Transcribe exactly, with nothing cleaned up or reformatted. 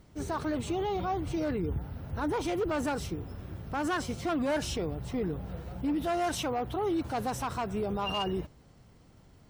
სახლებში რა იყავ მშერიო. ანდა შედი ბაზარში. ბაზარში ჩვენ ვერ შევა, ცვილო. იმიტომ ვერ შევავთ, რომ იქ გადასახადია მაღალი.